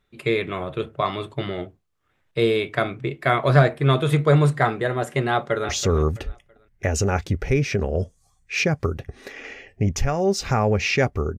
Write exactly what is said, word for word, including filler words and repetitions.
que nosotros podamos como eh, cambi- ca- o sea, que nosotros sí podemos cambiar más que nada, perdón. Served as an occupational shepherd. And he tells how a shepherd